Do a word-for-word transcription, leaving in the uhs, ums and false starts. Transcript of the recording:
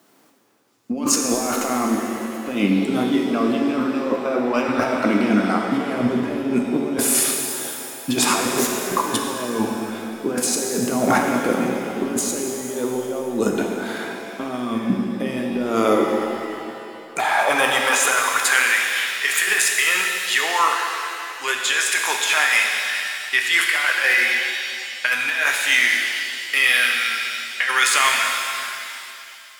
once in a lifetime thing. You know, you, you know, you never know if that will ever happen again or not. Yeah, but then what if, just hypotheticals, bro, let's say it don't happen. Let's say they get Loyola. Um, and, uh, and then you miss that opportunity. If it is in your logistical chain, if you've got a, a nephew in Arizona